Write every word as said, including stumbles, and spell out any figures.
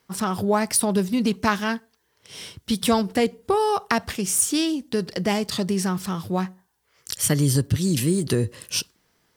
enfants rois qui sont devenus des parents, puis qui n'ont peut-être pas apprécié de, d'être des enfants rois. Ça les a privés de,